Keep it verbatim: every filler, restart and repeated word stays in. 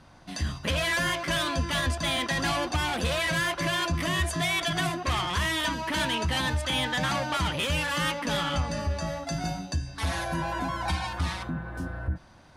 Here I come, Constantinople. Here I come, Constantinople. I'm coming, Constantinople. Here I come.